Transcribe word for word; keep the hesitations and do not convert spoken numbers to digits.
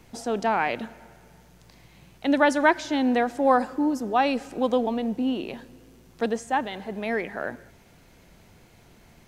also died. In the resurrection, therefore, whose wife will the woman be? For the seven had married her.